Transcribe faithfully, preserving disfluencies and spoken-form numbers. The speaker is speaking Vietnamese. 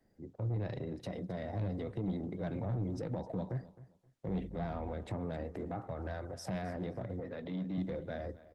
có khi lại chạy về, hay là nhiều khi mình gần quá mình dễ bỏ cuộc á. Mình vào mà trong này từ Bắc vào Nam nó xa như vậy, người ta đi đi về về